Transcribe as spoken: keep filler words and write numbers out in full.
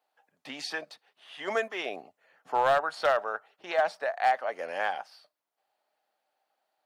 decent human being for Robert Sarver, he has to act like an ass.